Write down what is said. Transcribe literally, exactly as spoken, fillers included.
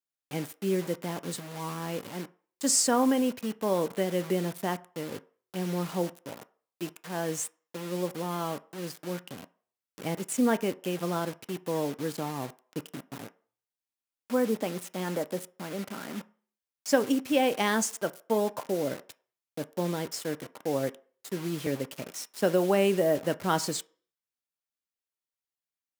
and feared that that was why. And just so many people that have been affected and were hopeful because the rule of law was working. And it seemed like it gave a lot of people resolve to keep fighting. Where do things stand at this point in time? So E P A asked the full court, the full Ninth Circuit Court, to rehear the case. So the way the, the process